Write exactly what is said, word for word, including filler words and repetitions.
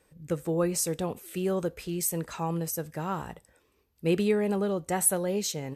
the voice or don't feel the peace and calmness of God. Maybe you're in a little desolation